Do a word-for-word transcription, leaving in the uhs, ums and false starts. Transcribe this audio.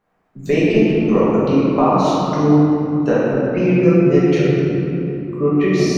Vacant property passed through the imperial military recruited